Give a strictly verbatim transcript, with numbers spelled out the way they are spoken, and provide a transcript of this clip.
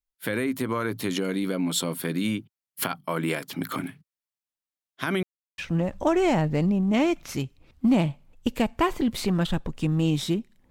فریتبار تجاری و مسافری فعالیت میکنه. همین Ωραία, δεν είναι έτσι? Ναι, η κατάθλιψη μας αποκοιμίζει